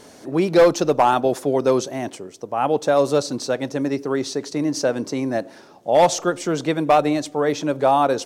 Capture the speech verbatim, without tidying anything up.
We go to the Bible for those answers. The Bible tells us in Second Timothy three, sixteen and seventeen that all Scripture is given by the inspiration of God, is